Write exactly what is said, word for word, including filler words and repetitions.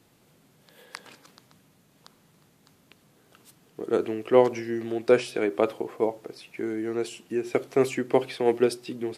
Voilà, donc lors du montage, serrez pas trop fort parce qu'il y en a, il y a certains supports qui sont en plastique, donc